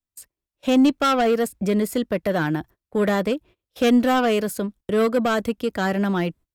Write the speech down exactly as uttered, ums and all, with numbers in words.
Henipavirus ജനുസ്സിൽപ്പെട്ടതാണ്. കൂടാതെ Hendra വൈറസും രോഗബാധയ്ക്ക് കാരണമായിട്ടുണ്ട്.